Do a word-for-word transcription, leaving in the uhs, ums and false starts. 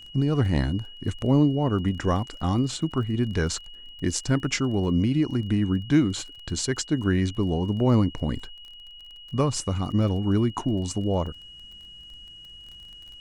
On the other hand, if boiling water be dropped on the superheated disc, its temperature will immediately be reduced to six degrees below the boiling point. Thus, the hot metal really cools the water.